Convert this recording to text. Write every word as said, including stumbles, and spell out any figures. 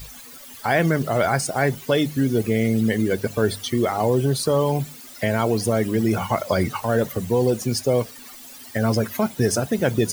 I remember I, I played through the game maybe like the first two hours or so, and I was like really hard, like hard up for bullets and stuff. And I was like, "Fuck this!" I think I did